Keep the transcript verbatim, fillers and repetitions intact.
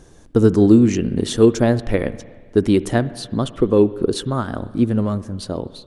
But the delusion is so transparent that the attempts must provoke a smile even among themselves.